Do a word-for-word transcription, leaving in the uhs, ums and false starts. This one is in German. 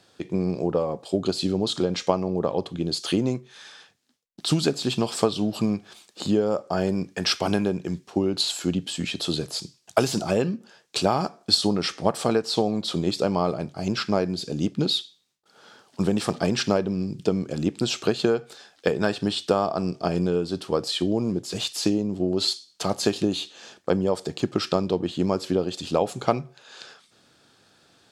oder progressive Muskelentspannung oder autogenes Training. Zusätzlich noch versuchen, hier einen entspannenden Impuls für die Psyche zu setzen. Alles in allem, klar, ist so eine Sportverletzung zunächst einmal ein einschneidendes Erlebnis. Und wenn ich von einschneidendem Erlebnis spreche, erinnere ich mich da an eine Situation mit sechzehn, wo es tatsächlich bei mir auf der Kippe stand, ob ich jemals wieder richtig laufen kann.